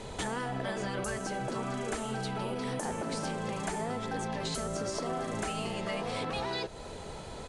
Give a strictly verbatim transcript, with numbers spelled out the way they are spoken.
Разорвать эту нить, отпустить принять, распрощаться с обидой.